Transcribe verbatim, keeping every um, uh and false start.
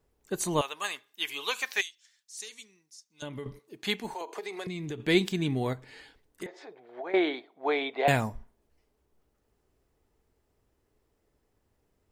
That's a lot of money. If you look at the savings number, people who are putting money in the bank anymore, it's way, way down.